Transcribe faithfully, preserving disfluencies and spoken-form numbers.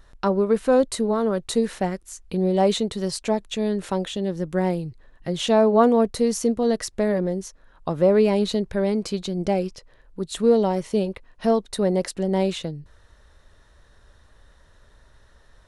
I will refer to one or two facts in relation to the structure and function of the brain, and show one or two simple experiments of very ancient parentage and date, which will, I think, help to an explanation.